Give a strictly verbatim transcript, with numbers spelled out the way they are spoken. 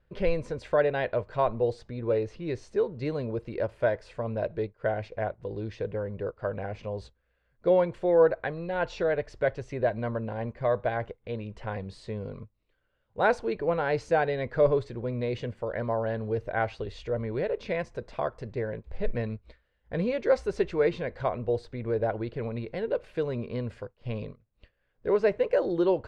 Kane since Friday night of Cotton Bowl Speedways. He is still dealing with the effects from that big crash at Volusia during Dirt Car Nationals. Going forward, I'm not sure I'd expect to see that number nine car back anytime soon. Last week when I sat in and co-hosted Wing Nation for M R N with Ashley Stremme, we had a chance to talk to Darren Pittman, and he addressed the situation at Cotton Bowl Speedway that weekend when he ended up filling in for Kane. There was, I think, a little